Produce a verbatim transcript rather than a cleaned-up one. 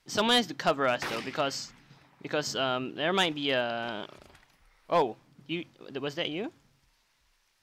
Someone has to cover us though, because because um there might be a. Oh, you was that you?